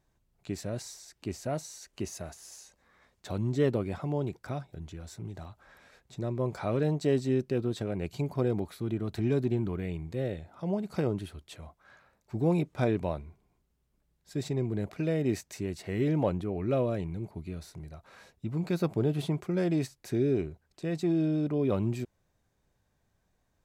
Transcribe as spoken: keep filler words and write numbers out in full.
quizás, quizás, quizás. 전재덕의 하모니카 연주였습니다. 지난번 가을엔 재즈 때도 제가 네킹콜의 목소리로 들려드린 노래인데 하모니카 연주 좋죠. 구공이팔 번 쓰시는 분의 플레이리스트에 제일 먼저 올라와 있는 곡이었습니다. 이분께서 보내주신 플레이리스트 재즈로 연주